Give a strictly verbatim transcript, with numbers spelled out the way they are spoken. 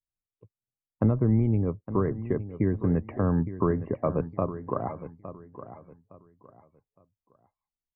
Another meaning of bridge appears in the term bridge of a subgraph.